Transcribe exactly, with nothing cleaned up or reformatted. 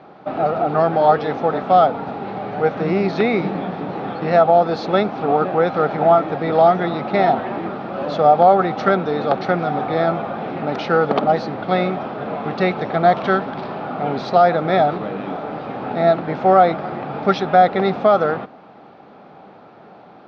a, a normal R J forty-five. With the E Z, you have all this length to work with, or if you want it to be longer, you can. So I've already trimmed these. I'll trim them again, make sure they're nice and clean. We take the connector and we slide them in. And before I push it back any further,